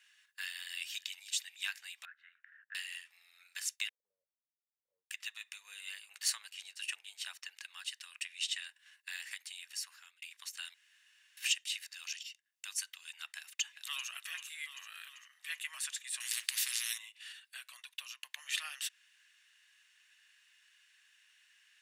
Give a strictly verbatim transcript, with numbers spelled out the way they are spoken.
e, higienicznym jak najbardziej e, bezpiecznym. Gdyby były, gdy są jakieś niedociągnięcia w tym temacie, to oczywiście e, chętnie je wysłuchamy i postaramy szybciej wdrożyć procedury naprawcze. No dobrze, a w, jaki, w jakie maseczki są wyposażeni konduktorzy? Bo pomyślałem